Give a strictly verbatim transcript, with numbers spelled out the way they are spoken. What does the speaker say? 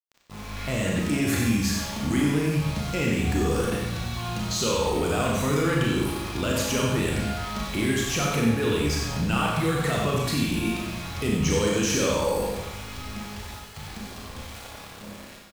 And if he's really any good. So, without further ado, let's jump in. Here's Chuck and Billy's Not Your Cup of Tea. Enjoy the show.